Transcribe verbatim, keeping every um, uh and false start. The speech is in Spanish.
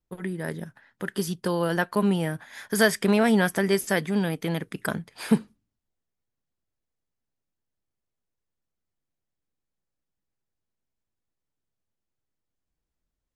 por ir allá, porque si toda la comida, o sea, es que me imagino hasta el desayuno de tener picante.